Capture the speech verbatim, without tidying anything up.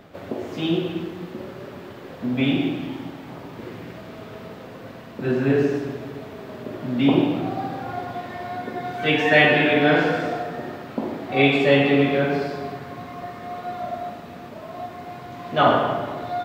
C, B, this is D, six centimeters, eight centimeters. Now